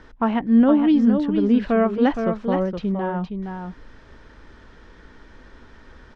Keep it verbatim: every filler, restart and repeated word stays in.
I had no I had reason no to reason believe her of less authority, authority now. now.